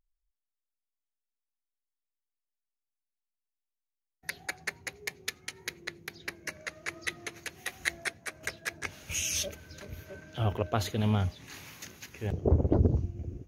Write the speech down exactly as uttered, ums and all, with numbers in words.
Oh, lepaskan emang. Keren.